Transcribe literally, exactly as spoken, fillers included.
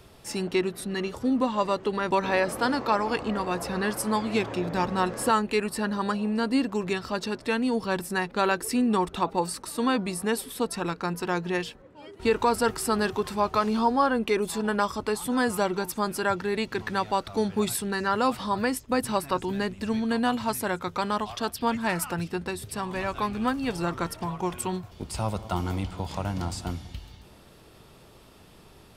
Ընկերությունների խումբը հավատում է, որ Հայաստանը կարող է ինովացիաներ ծնող երկիր դառնալ։ Սա ընկերության համահիմնադիր Գուրգեն Խաչատրյանի ուղերձն է։ Գալաքսին նոր թափով սկսում է բիզնես ու սոցիալական ծրագրեր։ երկու հազար քսաներկու թվականի համար ընկերությունը նախատեսում է զարգացման ծրագրերի կրկնապատկում, հույս ունենալով համեստ, բայց հաստատուն ներդրում ունենալ հասարակական առողջացման, Հայաստանի տնտեսության վերականգնման և զարգացման գործում։ Ու ցավը տանը մի փոխարեն ասեմ։